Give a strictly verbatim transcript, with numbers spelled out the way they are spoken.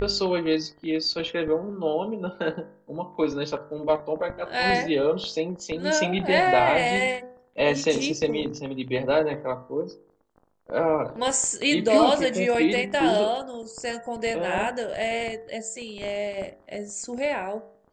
pessoa, às vezes, que só escreveu um nome, né? Uma coisa, né? Está com um batom para quatorze é. anos, sem, sem, Não, sem liberdade. É, é sem, sem, sem, sem liberdade, né? Aquela coisa. Ah, Uma idosa de oitenta anos sendo condenada, é, é assim, é, é surreal.